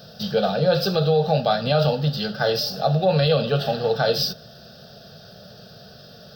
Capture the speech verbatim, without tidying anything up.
几个啦，因为这么多空白，你要从第几个开始啊？不过没有你就从头开始。